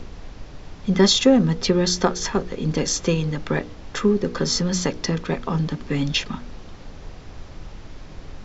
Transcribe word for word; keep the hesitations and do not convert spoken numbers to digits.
Industrial and materials stocks helped the index stay in the black though the consumer sector dragged on the benchmark.